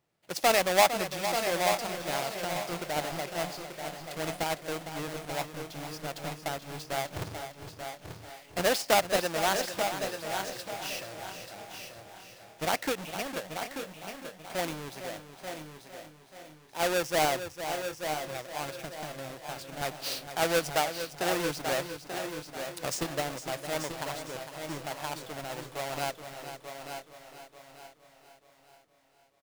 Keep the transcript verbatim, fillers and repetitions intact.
It's funny, I've been walking to Jesus for a long time now. I was trying to think about it. Like, that's twenty-five, thirty years I've been walking to Jesus, now twenty-five years that. And there's stuff that in the last couple of years that I couldn't handle, that I couldn't handle twenty years ago. I was, uh, I was, uh, honest, transparent, Pastor Mike. I was about four years ago. I was sitting down with my former pastor. He was my pastor when I was growing up.